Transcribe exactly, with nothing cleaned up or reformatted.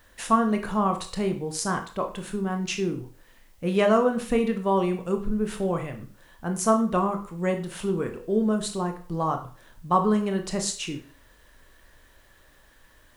finely carved table sat Doctor Fu Manchu, a yellow and faded volume open before him, and some dark red fluid, almost like blood, bubbling in a test tube.